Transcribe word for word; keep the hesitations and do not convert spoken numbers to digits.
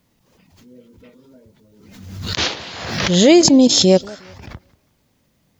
жизнь мехек